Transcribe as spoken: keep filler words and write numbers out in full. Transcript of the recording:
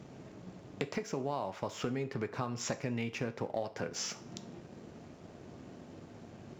It takes a while for swimming to become second nature to otters.